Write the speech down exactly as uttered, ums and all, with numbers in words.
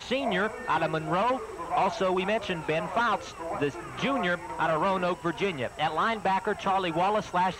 senior out of Monroe. Also, we mentioned Ben Fouts, the junior out of Roanoke, Virginia. At linebacker, Charlie Wallace last